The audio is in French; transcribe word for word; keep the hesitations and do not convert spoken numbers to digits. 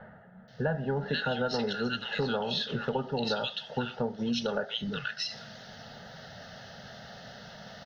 L'avion s'écrasa dans les eaux du Solent et se retourna, projetant vide dans l'accident.